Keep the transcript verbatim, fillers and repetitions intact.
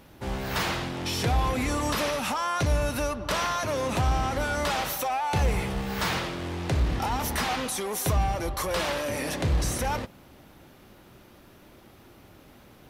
Show you the harder the battle, harder I fight. I've come too far to quit. Step